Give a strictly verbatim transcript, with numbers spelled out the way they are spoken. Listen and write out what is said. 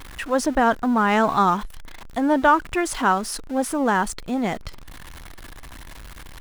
was about a mile off, and the doctor's house was the last in it.